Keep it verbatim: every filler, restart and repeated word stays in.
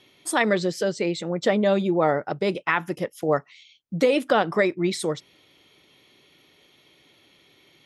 Alzheimer's Association, which I know you are a big advocate for, they've got great resources.